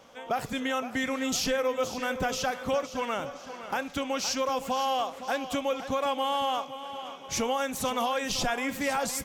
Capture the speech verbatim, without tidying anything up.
وقتی میان بیرون این شعر رو بخونن تشکر کنن. انتم الشرفاء انتم الکرما، شما انسانهای شریفی هست.